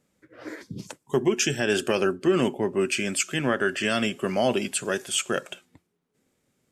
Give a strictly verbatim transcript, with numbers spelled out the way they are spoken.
Corbucci had his brother Bruno Corbucci and screenwriter Gianni Grimaldi to write the script.